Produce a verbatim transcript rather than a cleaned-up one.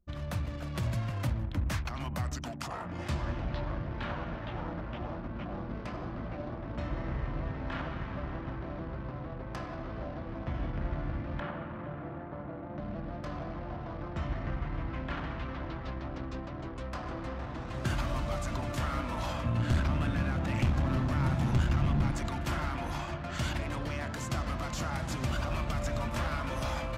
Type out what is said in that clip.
I'm about to go climb.